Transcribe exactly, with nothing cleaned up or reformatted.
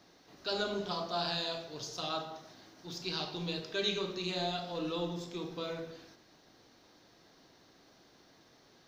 कलम उठाता है और साथ उसके हाथों में हथकड़ी होती है और लोग उसके ऊपर